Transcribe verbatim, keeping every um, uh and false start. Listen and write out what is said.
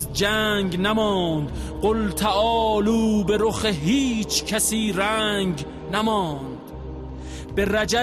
جنگ نماند، قل تعالوا به رخ هیچ کسی رنگ نماند. به رجب